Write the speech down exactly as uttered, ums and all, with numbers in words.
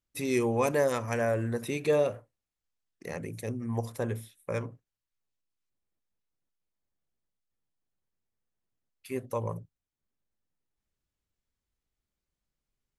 وانا على النتيجة يعني كان مختلف، فاهم؟ اكيد طبعا.